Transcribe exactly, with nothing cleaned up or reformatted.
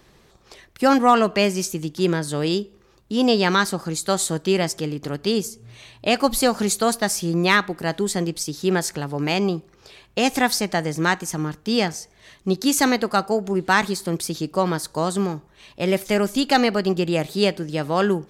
Ποιον ρόλο παίζει στη δική μας ζωή? Είναι για μας ο Χριστός σωτήρας και λυτρωτής? Έκοψε ο Χριστός τα σχοινιά που κρατούσαν την ψυχή μας σκλαβωμένη? Έθραυσε τα δεσμά της αμαρτίας? Νικήσαμε το κακό που υπάρχει στον ψυχικό μας κόσμο? Ελευθερωθήκαμε από την κυριαρχία του διαβόλου?